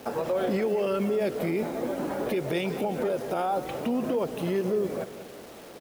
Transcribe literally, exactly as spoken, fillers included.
E o A M E aqui, que vem completar tudo aquilo